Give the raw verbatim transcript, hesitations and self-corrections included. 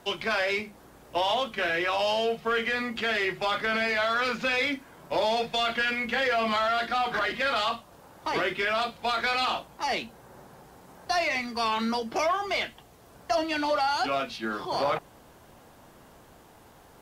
Okay, okay, oh friggin' K, fucking A R Z, oh fucking K America, break it up, hey. break it up, fuck it up. Hey, they ain't got no permit, don't you know that? Shut your fuck.